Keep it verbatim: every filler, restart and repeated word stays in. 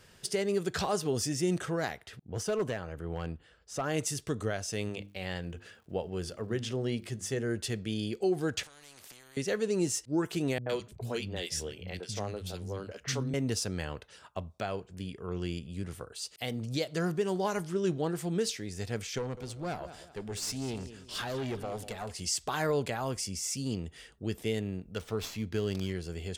understanding of the cosmos is incorrect. Well, settle down, everyone. Science is progressing, and what was originally considered to be overturning theories, everything is working out quite nicely, and astronomers have learned a tremendous amount about the early universe. And yet there have been a lot of really wonderful mysteries that have shown up as well, that we're seeing highly evolved galaxies, spiral galaxies seen within the first few billion years of the history